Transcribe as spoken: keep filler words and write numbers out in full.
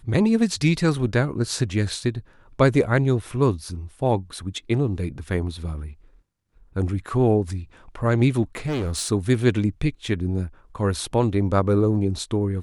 Many of its details were doubtless suggested by the annual floods and fogs which inundate the famous valley, and recall the primeval chaos so vividly pictured in the corresponding Babylonian story of